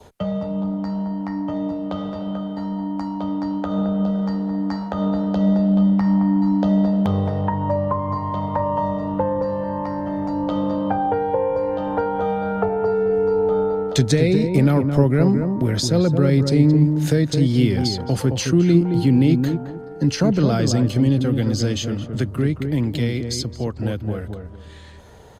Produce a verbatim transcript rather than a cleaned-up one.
Today, in our program, we're celebrating thirty years of a truly unique and trailblazing community organization, the Greek and Gay Support Network.